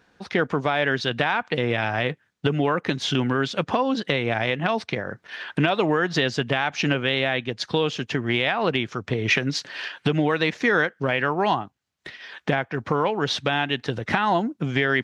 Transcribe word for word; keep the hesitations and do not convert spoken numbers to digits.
healthcare providers adopt A I, the more consumers oppose A I in healthcare. In other words, as adoption of A I gets closer to reality for patients, the more they fear it, right or wrong. Doctor Pearl responded to the column very